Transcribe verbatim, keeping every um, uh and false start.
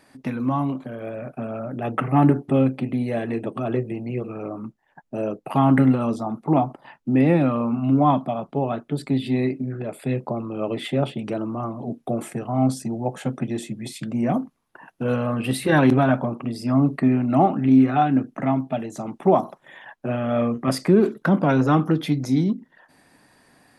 tellement euh, euh, la grande peur qu'il y a allait, allait venir euh, euh, prendre leurs emplois. Mais euh, moi, par rapport à tout ce que j'ai eu à faire comme euh, recherche, également aux conférences et workshops que j'ai suivis sur l'I A, euh, je suis arrivé à la conclusion que non, l'I A ne prend pas les emplois. Euh, parce que quand, par exemple, tu dis